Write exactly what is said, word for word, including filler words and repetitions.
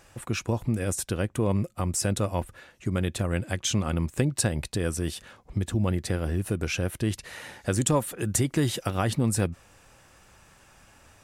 Gesprochen. Er ist Direktor am Center of Humanitarian Action, einem Think Tank, der sich mit humanitärer Hilfe beschäftigt. Herr Süthoff, täglich erreichen uns ja